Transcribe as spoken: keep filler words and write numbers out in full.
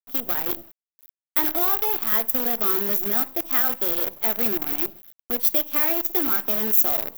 milky white, and all they had to live on was milk the cow gave every morning, which they carried to the market and sold.